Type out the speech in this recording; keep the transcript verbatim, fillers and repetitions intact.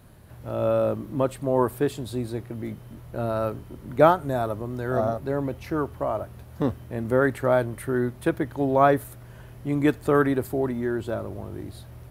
uh, much more efficiencies that could be uh, gotten out of them. They're, uh-huh. a, they're a mature product hmm. and very tried and true. Typical life, you can get thirty to forty years out of one of these.